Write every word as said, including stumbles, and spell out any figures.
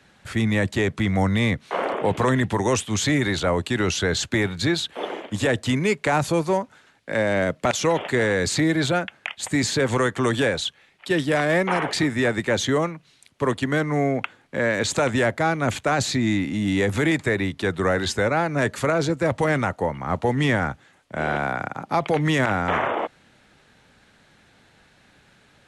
φήνεια και επιμονή ο πρώην υπουργός του ΣΥΡΙΖΑ, ο κύριος Σπίρτζης, για κοινή κάθοδο ε, Πασόκ ε, ΣΥΡΙΖΑ στις ευρωεκλογές και για έναρξη διαδικασιών προκειμένου ε, σταδιακά να φτάσει η ευρύτερη κεντροαριστερά να εκφράζεται από ένα κόμμα, από μία, ε, από μία